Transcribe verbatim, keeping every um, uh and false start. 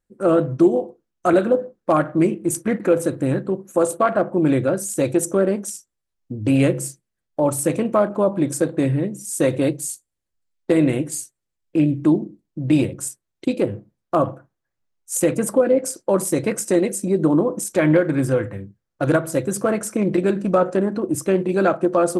दो अलग अलग पार्ट में स्प्लिट कर सकते हैं। तो फर्स्ट पार्ट आपको मिलेगा sec square x D x, और सेकेंड पार्ट को आप लिख सकते हैं सेक x ten x into D x. ठीक है, अब सेक स्क्वायर एक्स और सेक एक्स टेन एक्स ये दोनों स्टैंडर्ड रिजल्ट हैं। अगर आप सेक स्क्वायर एक्स के इंटीग्रल की बात करें तो इसका इंटीग्रल आपके पास